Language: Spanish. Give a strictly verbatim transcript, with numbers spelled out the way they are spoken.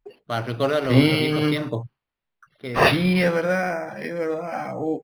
para recordar los, los viejos Sí, tiempos. Que sí, es verdad, es verdad.